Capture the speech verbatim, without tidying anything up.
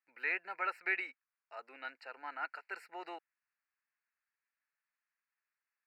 ಬ್ಲೇಡ್ನ ಬಳಸಬೇಡಿ, ಅದು ನನ್ನ ಚರ್ಮನ ಕತ್ತರಿಸ್ಬೋದು.